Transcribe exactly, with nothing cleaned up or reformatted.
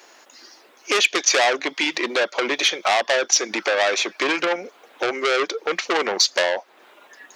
Ihr Spezialgebiet in der politischen Arbeit sind die Bereiche Bildung, Umwelt und Wohnungsbau.